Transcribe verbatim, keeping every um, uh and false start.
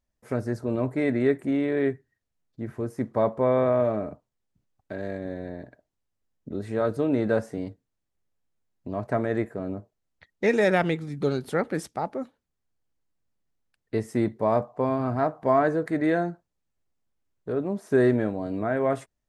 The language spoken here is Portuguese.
Francisco não queria que, que fosse Papa eh, dos Estados Unidos, assim, norte-americano. Ele era amigo de Donald Trump, esse Papa? Esse Papa, rapaz, eu queria. Eu não sei, meu mano, mas eu acho.